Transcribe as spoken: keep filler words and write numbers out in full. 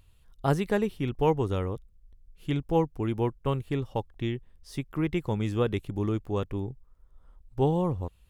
আজিকালি শিল্পৰ বজাৰত শিল্পৰ পৰিৱৰ্তনশীল শক্তিৰ স্বীকৃতি কমি যোৱা দেখিবলৈ পোৱাটো বৰ হতাশাজনক।